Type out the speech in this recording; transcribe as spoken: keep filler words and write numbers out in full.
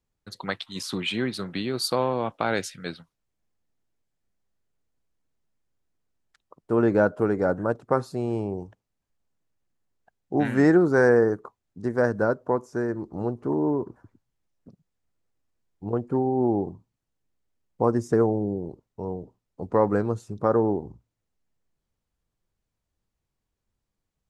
Como é que surgiu o zumbi ou só aparece mesmo? Tô ligado, tô ligado. Mas, tipo assim, o Hum, vírus é, de verdade, pode ser muito, muito, pode ser um, um, um problema, assim, para o,